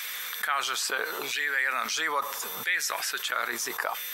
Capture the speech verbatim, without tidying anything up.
kaže se, žive jedan život bez osjećaja rizika.